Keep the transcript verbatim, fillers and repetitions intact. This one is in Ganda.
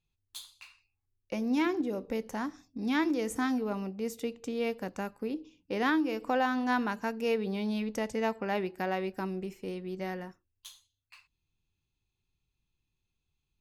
Ennyanja Opeta nnyanja esangibwa mu disitulikiti y'e Katakwi era ng'ekola ng'amaka g'ebinyonyi ebitatera kulabikalabika mu bifo ebirala.